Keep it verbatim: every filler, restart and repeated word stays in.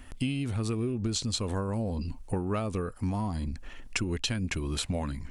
Eve has a little business of her own, or rather mine, to attend to this morning.